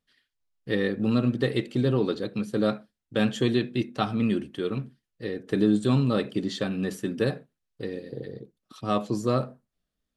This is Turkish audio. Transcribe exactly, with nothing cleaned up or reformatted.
E, bunların bir de etkileri olacak. Mesela ben şöyle bir tahmin yürütüyorum. E, televizyonla gelişen nesilde e, hafıza